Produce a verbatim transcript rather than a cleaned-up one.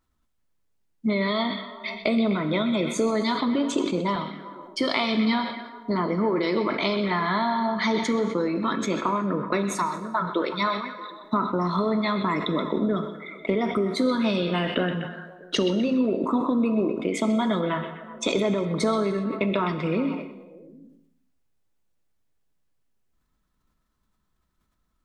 Thế á? Ê, nhưng mà nhá, ngày xưa nhá, không biết chị thế nào, chứ em nhá, là cái hồi đấy của bọn em là hay chơi với bọn trẻ con ở quanh xóm bằng tuổi nhau ấy, hoặc là hơn nhau vài tuổi cũng được. Thế là cứ trưa hè là tuần trốn đi ngủ, không không đi ngủ, thế xong bắt đầu là chạy ra đồng chơi thôi. Em toàn thế.